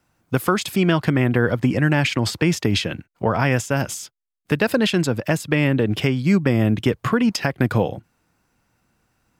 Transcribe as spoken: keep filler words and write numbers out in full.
the first female commander of the International Space Station, or I S S. The definitions of S-band and Ku band get pretty technical.